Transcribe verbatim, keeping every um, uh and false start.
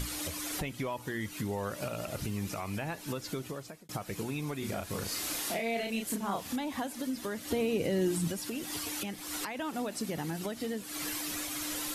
Thank you all for your uh, opinions on that. Let's go to our second topic. Aline, what do you got for us? All right, I need some help. My husband's birthday is this week, and I don't know what to get him. I've looked at his